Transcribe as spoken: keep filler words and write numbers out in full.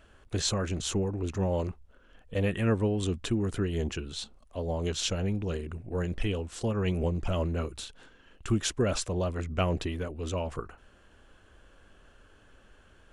The sergeant's sword was drawn, and at intervals of two or three inches along its shining blade were impaled fluttering one-pound notes to express the lavish bounty that was offered.